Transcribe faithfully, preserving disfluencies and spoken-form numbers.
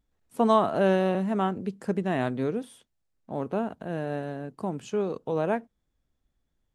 Sana e, hemen bir kabin ayarlıyoruz. Orada e, komşu olarak